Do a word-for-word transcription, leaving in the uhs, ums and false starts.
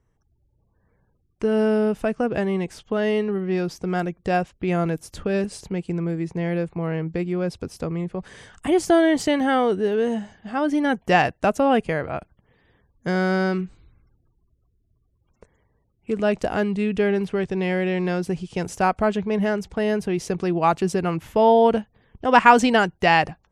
The Fight Club ending explained reveals thematic depth beyond its twist, making the movie's narrative more ambiguous but still meaningful. I just don't understand how the, how is he not dead? That's all I care about. Um, he'd like to undo Durden's work. The narrator knows that he can't stop Project Manhattan's plan, so he simply watches it unfold. No, but how's he not dead?